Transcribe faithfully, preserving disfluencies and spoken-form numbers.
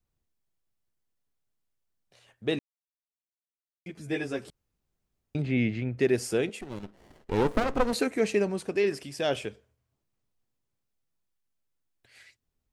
Beleza, clipes deles aqui de, de interessante, mano. Eu vou falar pra você o que eu achei da música deles, o que que você acha?